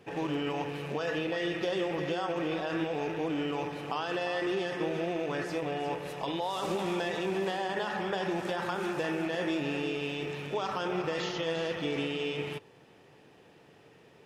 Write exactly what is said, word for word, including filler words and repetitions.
كله وإليك يرجع الأمر كله علانيته وسره. اللهم إنا نحمدك حمد النبيين وحمد الشاكرين.